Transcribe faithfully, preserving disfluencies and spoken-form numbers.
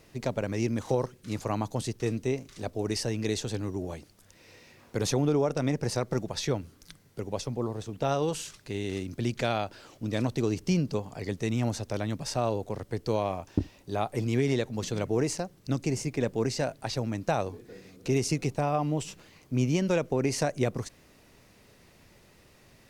para medir mejor y en forma más consistente la pobreza de ingresos en Uruguay. Pero en segundo lugar también expresar preocupación, preocupación por los resultados, que implica un diagnóstico distinto al que teníamos hasta el año pasado con respecto a la, el nivel y la composición de la pobreza. No quiere decir que la pobreza haya aumentado, quiere decir que estábamos midiendo la pobreza y aproximadamente